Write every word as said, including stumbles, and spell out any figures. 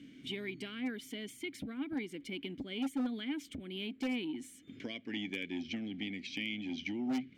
Jerry Dyer says six robberies have taken place in the last twenty-eight days. The property that is generally being exchanged is jewelry.